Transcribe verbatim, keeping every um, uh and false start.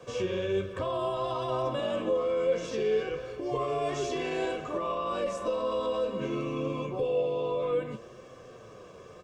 Worship, come and worship, worship Christ the newborn.